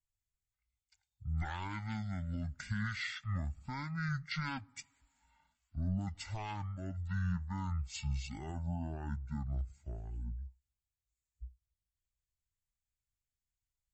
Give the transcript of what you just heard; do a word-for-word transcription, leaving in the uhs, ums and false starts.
neither the location within Egypt nor the time of the events is ever identified.